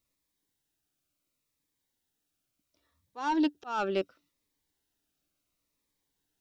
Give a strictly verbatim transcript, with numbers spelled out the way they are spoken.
павлик павлик